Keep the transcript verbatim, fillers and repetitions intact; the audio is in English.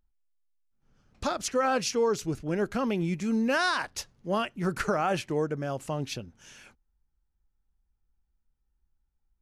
Pop's Garage Doors, with winter coming, you do not want your garage door to malfunction.